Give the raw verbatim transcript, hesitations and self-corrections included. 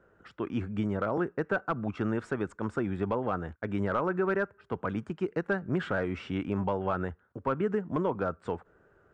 что их генералы – это обученные в Советском Союзе болваны, а генералы говорят, что политики – это мешающие им болваны. У победы много отцов.